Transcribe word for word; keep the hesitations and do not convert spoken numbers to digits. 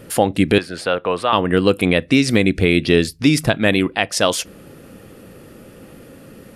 funky business that goes on when you're looking at these many pages, these t- many Excel